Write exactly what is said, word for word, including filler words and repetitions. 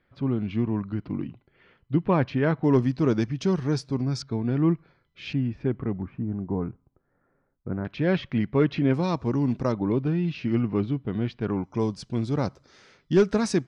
în jurul gâtului. După aceea, cu o lovitură de picior, răsturnă scăunelul și se prăbuși în gol. În aceeași clipă, cineva apăru în pragul odăii și îl văzu pe meșterul Claude spânzurat. El trase